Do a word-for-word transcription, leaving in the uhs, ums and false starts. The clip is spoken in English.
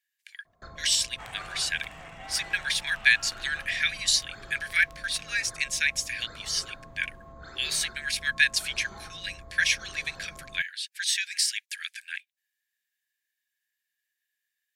Your sleep number setting. Sleep Number smart beds learn how you sleep and provide personalized insights to help you sleep better. All Sleep Number smart beds feature cooling, pressure-relieving comfort layers for soothing sleep throughout the night.